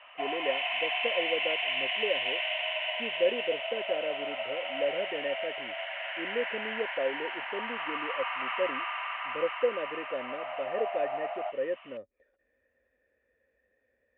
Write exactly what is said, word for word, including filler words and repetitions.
केलेल्या दस्तऐवजात म्हटले आहे की जरी भ्रष्टाचाराविरुद्ध लढा देण्यासाठी उल्लेखनीय पावले उचलली गेली असली तरी भ्रष्ट नागरिकांना बाहेर काढण्याचे प्रयत्न